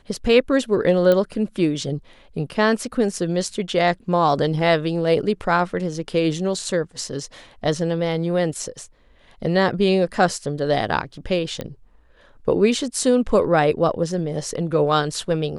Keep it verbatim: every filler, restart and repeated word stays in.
His papers were in a little confusion, in consequence of Mister Jack Maldon having lately proffered his occasional services as an amanuensis, and not being accustomed to that occupation. But we should soon put right what was amiss and go on swimming.